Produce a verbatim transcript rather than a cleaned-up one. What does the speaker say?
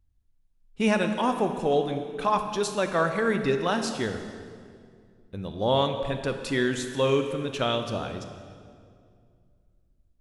He had an awful cold and coughed just like our Harry did last year." And the long pent-up tears flowed from the child's eyes.